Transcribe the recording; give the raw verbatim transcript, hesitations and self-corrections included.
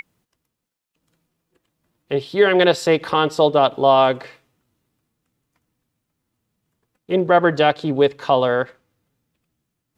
And here I'm going to say console.log in rubber ducky with color